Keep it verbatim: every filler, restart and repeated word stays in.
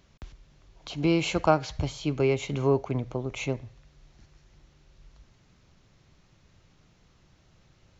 тебе еще как спасибо я чуть двойку не получил